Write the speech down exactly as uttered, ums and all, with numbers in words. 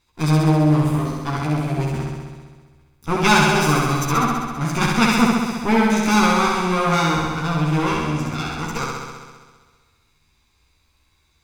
as I go on for uh, all the weekend. Oh yeah, he was like, let's go. Let's go. We were just kind of letting him know how, how we do it.